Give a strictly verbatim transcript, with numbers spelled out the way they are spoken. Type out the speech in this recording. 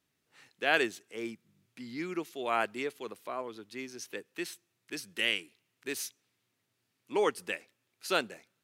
That is a beautiful idea for the followers of Jesus, that this, this day, this Lord's Day, Sunday,